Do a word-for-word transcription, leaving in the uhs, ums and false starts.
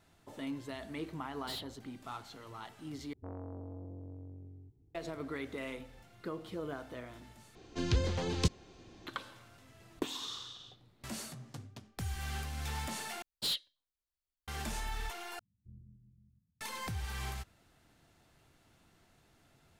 things that make my life as a beatboxer a lot easier. You guys have a great day. Go kill it out there. And